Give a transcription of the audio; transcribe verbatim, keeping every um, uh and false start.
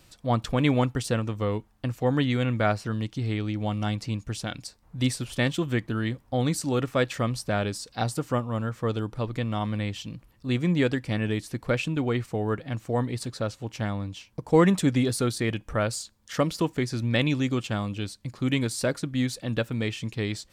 won twenty-one percent of the vote, and former U N Ambassador Nikki Haley won nineteen percent. The substantial victory only solidified Trump's status as the frontrunner for the Republican nomination, leaving the other candidates to question the way forward and form a successful challenge. According to the Associated Press, Trump still faces many legal challenges, including a sex abuse and defamation case